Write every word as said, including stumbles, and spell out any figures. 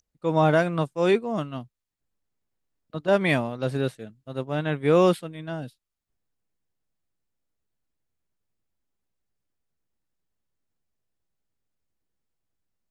¿Como aracnofóbico o no? No te da miedo la situación, no te pone nervioso ni nada de eso.